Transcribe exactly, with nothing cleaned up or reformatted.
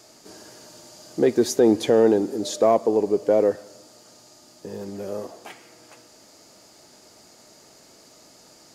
make this thing turn and, and stop a little bit better. And uh,